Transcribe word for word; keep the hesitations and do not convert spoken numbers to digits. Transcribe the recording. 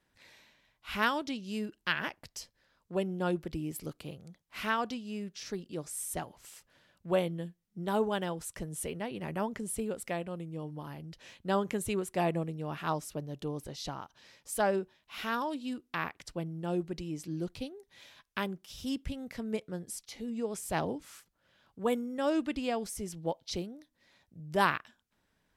How do you act when nobody is looking? How do you treat yourself when no one else can see? No, you know, no one can see what's going on in your mind. No one can see what's going on in your house when the doors are shut. So how you act when nobody is looking, and keeping commitments to yourself when nobody else is watching, that